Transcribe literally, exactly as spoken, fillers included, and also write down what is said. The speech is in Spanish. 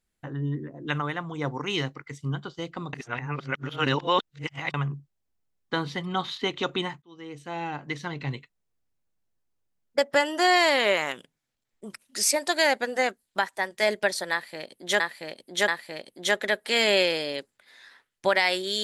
la novela muy aburrida, porque si no, entonces es como que se dejan resolver sobre todo. Entonces, no sé qué opinas tú de esa, de esa mecánica. Depende, siento que depende bastante del personaje. Yo, yo, yo creo que por ahí